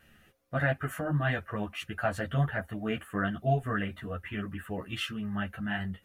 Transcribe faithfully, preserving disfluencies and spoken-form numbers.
But I prefer my approach because I don't have to wait for an overlay to appear before issuing my command.